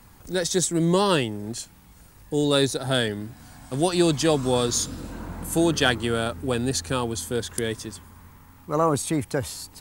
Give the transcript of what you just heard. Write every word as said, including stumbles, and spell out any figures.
let's just remind all those at home of what your job was for Jaguar when this car was first created. Well, I was Chief Test